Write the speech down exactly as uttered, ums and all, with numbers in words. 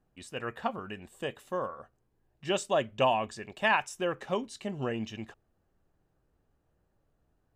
that are covered in thick fur. Just like dogs and cats, their coats can range in color.